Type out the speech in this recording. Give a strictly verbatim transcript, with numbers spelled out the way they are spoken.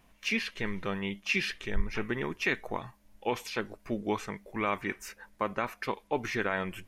Ciszkiem do niej, ciszkiem, żeby nie uciekła! Ostrzegł półgłosem kulawiec, badawczo obzierając